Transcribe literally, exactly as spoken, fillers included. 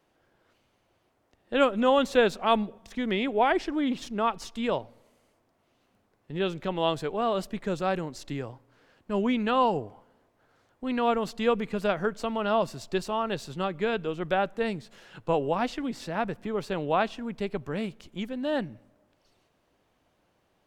You know, no one says, um, excuse me, why should we not steal? And he doesn't come along and say, well, it's because I don't steal. No, we know. We know I don't steal because that hurts someone else. It's dishonest. It's not good. Those are bad things. But why should we Sabbath? People are saying, why should we take a break? Even then.